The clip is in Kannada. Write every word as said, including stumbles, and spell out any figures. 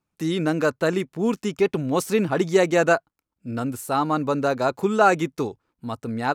ತಿ ನಂಗ ತಲಿ ಪೂರ್ತಿ ಕೆಟ್ ಮೊಸ್ರಿನ್ ಹಡಿಗ್ಯಾಗ್ಯಾದ. ನಂದ್ ಸಾಮಾನ್ ಬಂದಾಗ ಖುಲ್ಲಾ ಆಗಿತ್ತು ಮತ್ ಮ್ಯಾಲ್